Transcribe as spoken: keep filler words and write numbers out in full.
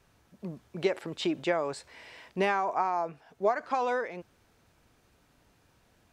get from Cheap Joe's. Now, um, watercolor and